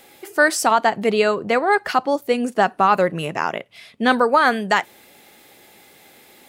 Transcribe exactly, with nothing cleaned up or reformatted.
I first saw that video, there were a couple things that bothered me about it. Number one, that